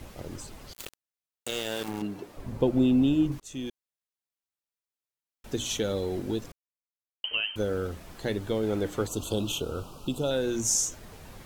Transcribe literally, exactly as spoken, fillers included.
And but we need to the show with their kind of going on their first adventure, because